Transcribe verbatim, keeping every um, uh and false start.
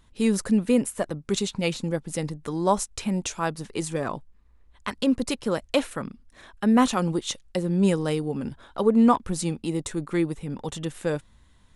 He was convinced that the British nation represented the lost ten tribes of Israel, and in particular Ephraim, a matter on which, as a mere laywoman, I would not presume either to agree with him or to defer.